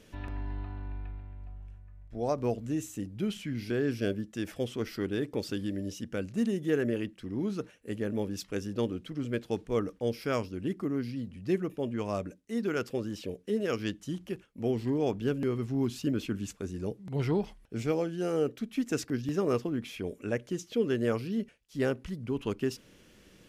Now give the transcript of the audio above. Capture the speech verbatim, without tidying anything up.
Pour aborder ces deux sujets, j'ai invité François Chollet, conseiller municipal délégué à la mairie de Toulouse, également vice-président de Toulouse Métropole en charge de l'écologie, du développement durable et de la transition énergétique. Bonjour, bienvenue à vous aussi, monsieur le vice-président. Bonjour. Je reviens tout de suite à ce que je disais en introduction. La question de l'énergie qui implique d'autres questions